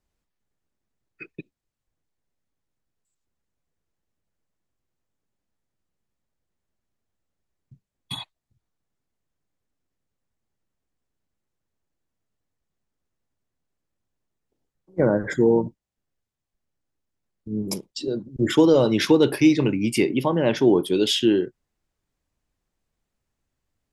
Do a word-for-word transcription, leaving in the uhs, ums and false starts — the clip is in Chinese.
相对来说，嗯，这你说的你说的可以这么理解。一方面来说，我觉得是